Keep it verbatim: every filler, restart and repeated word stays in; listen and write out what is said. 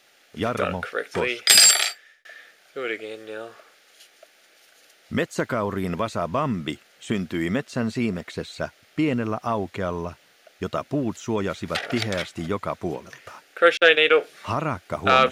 Jarmo Koski. Do it again now. Metsäkauriin vasa Bambi syntyi metsän siimeksessä pienellä aukealla, jota puut suojasivat tiheästi joka puolelta. Crochet needle. Harakka huomasi